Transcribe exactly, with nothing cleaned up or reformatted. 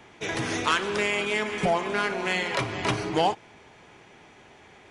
അന്നേയും പൊന്നണ്ണേ